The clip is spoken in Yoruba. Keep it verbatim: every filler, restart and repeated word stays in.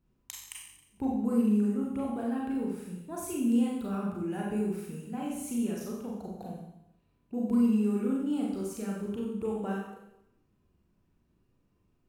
Gbogbo ènìyàn ló dọ́gba lábẹ́ òfin, wọ́n sì ní ẹ̀tọ́ ààbò lábẹ́ òfin láìsí ìyàsọ́tọ̀ kankan. Gbogbo ènìyàn ló ní ẹ̀tọ́ sí ààbò tó dọ́gba.